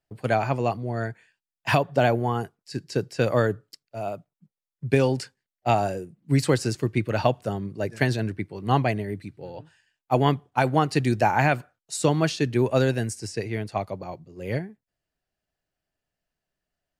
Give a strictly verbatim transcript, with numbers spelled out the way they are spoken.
put out. I have a lot more help that I want to, to, to or uh, build uh, resources for people to help them, like yeah. transgender people, non-binary people. Mm-hmm. I want, I want to do that. I have so much to do other than to sit here and talk about Blair.